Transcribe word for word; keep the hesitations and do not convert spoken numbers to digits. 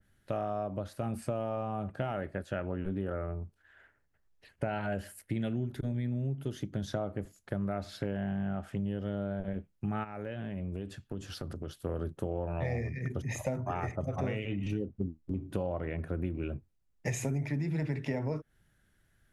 sta abbastanza carica, cioè voglio dire, sta- fino all'ultimo minuto si pensava che, che andasse a finire male, e invece poi c'è stato questo È, ritorno, è questa sta- è parata, stato, pareggio, e poi vittoria, incredibile. è stato incredibile perché a volte